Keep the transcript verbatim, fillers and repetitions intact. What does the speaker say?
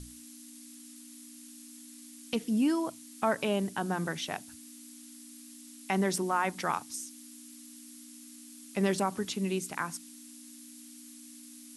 If you are in a membership and there's live drops and there's opportunities to ask